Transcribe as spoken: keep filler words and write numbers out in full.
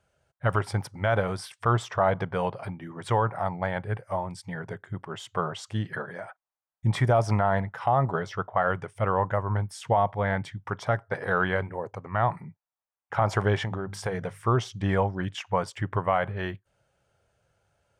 ever since Meadows first tried to build a new resort on land it owns near the Cooper Spur ski area. In two thousand nine, Congress required the federal government swap land to protect the area north of the mountain. Conservation groups say the first deal reached was to provide a